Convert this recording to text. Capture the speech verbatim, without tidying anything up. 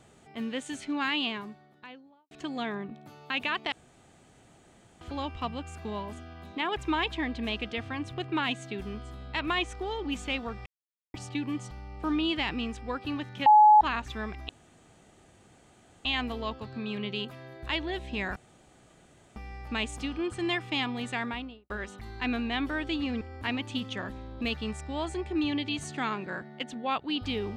And this is who I am. I love to learn. I got that at Buffalo Public Schools. Now it's my turn to make a difference with my students. At my school, we say we're students. For me, that means working with kids in the classroom and the local community. I live here. My students and their families are my neighbors. I'm a member of the union. I'm a teacher, making schools and communities stronger. It's what we do.